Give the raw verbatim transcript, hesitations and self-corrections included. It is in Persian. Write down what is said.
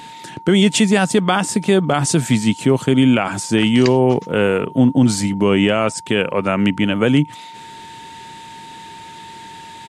ببین یه چیزی هست، یه بحثی که بحث فیزیکی و خیلی لحظه‌ای و اون اون زیبایی است که آدم میبینه، ولی